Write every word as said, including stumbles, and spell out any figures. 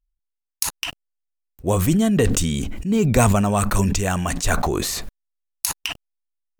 Wavinya Ndeti ni gavana wa kaunti ya Machakos.